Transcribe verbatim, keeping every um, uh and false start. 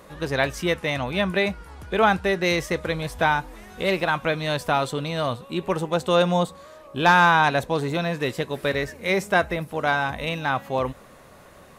creo que será el siete de noviembre. Pero antes de ese premio está el Gran Premio de Estados Unidos. Y por supuesto vemos la, las posiciones de Checo Pérez esta temporada en la Fórmula.